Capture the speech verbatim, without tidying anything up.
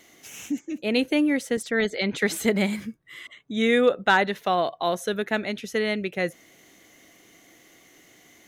Anything your sister is interested in, you by default also become interested in because